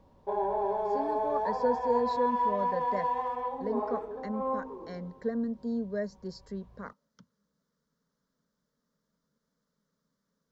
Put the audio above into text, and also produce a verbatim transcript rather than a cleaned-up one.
Singapore Association for the Deaf, Lengkok Empat and Clementi West Distripark.